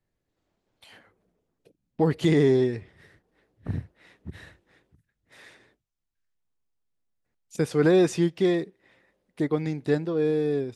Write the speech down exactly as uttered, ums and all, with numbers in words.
Porque se suele decir que, que con Nintendo es